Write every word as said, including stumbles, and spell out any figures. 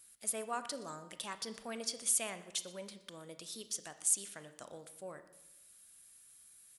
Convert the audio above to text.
As they walked along, the captain pointed to the sand which the wind had blown into heaps about the seafront of the old fort.